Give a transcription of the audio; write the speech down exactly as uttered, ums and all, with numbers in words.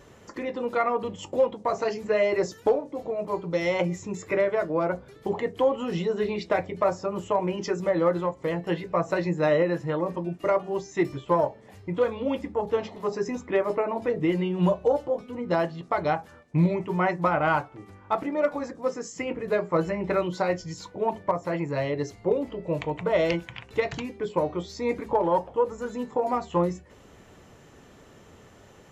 Inscrito no canal do Desconto Passagens Aéreas ponto com ponto br, se inscreve agora, porque todos os dias a gente está aqui passando somente as melhores ofertas de passagens aéreas relâmpago para você, pessoal. Então é muito importante que você se inscreva para não perder nenhuma oportunidade de pagar muito mais barato. A primeira coisa que você sempre deve fazer é entrar no site Desconto Passagens Aéreas ponto com ponto br, que é aqui, pessoal, que eu sempre coloco todas as informações